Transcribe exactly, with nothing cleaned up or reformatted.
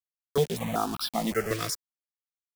to znamená maximálně do dvanácti